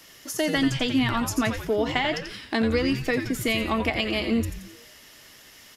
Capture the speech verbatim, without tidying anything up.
Also then taking it onto my forehead and really focusing on getting it in